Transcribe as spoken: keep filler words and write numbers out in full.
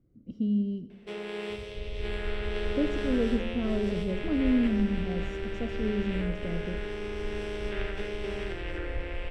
he basically, like, his powers is he has money and he has accessories and he has gadgets.